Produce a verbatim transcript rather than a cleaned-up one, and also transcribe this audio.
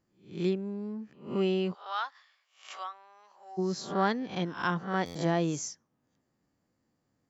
Lim Hwee Hua, Chuang Hui Tsuan and Ahmad Jais.